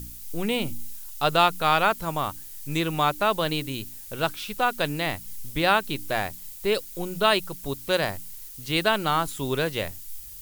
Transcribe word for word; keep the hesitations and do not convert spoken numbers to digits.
उ'नें अदाकारा थमां निर्माता बनी दी रक्षिता कन्नै ब्याह् कीता ऐ ते उं'दा इक पुत्तर ऐ जेह्‌दा नांऽ सूरज ऐ।